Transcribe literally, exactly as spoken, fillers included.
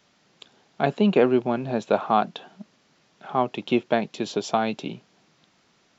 I think everyone has the heart how to give back to society